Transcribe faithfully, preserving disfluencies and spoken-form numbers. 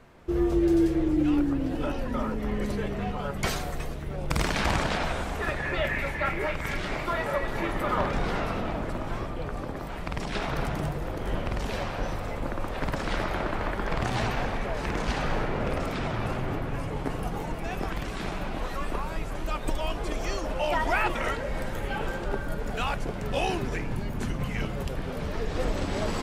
Only to you.